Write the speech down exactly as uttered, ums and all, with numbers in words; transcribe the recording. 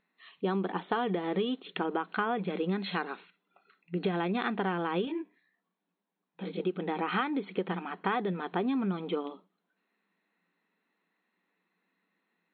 yang berasal dari cikal bakal jaringan syaraf. Gejalanya antara lain terjadi pendarahan di sekitar mata dan matanya menonjol.